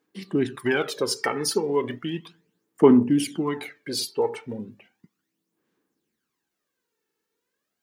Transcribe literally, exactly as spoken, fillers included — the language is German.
Sie durchquert das ganze Ruhrgebiet von Duisburg bis Dortmund.